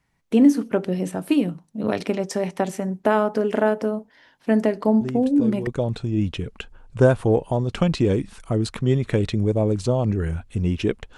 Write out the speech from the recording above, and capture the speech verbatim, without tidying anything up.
tiene sus propios desafíos, igual que el hecho de estar sentado todo el rato frente al compu. Leaves, me... were gone to Egypt. Therefore, on the twenty-eighth, I was communicating with Alexandria in Egypt